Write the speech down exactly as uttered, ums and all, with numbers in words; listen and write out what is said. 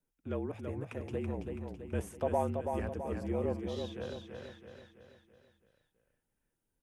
لو رحت هناك هتلاقيه موجود، بس طبعا دي هتبقى زيارة مش